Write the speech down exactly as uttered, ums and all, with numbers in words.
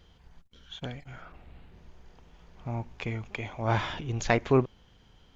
Saya. Oke, oke. Wah, insightful.